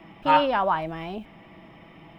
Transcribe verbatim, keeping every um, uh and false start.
พี่อย่าไหวไหม